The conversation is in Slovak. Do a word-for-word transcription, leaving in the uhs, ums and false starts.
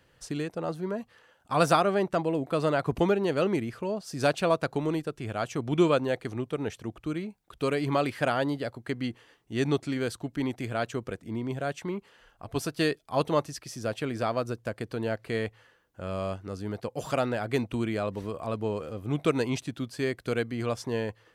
silie to nazvime. Ale zároveň tam bolo ukázané, ako pomerne veľmi rýchlo si začala tá komunita tých hráčov budovať nejaké vnútorné štruktúry, ktoré ich mali chrániť ako keby jednotlivé skupiny tých hráčov pred inými hráčmi. A v podstate automaticky si začali zavádzať takéto nejaké, uh, nazvime to, ochranné agentúry alebo, alebo vnútorné inštitúcie, ktoré by ich vlastne